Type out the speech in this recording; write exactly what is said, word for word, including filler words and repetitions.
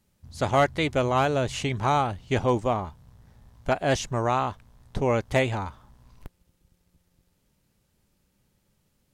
Zaharti Belila Shimha Yehovah, Va'eshmerah Torateha.